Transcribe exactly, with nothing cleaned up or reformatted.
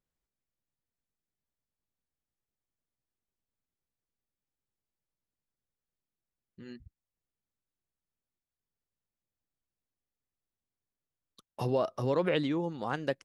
مم. هو هو ربع اليوم، وعندك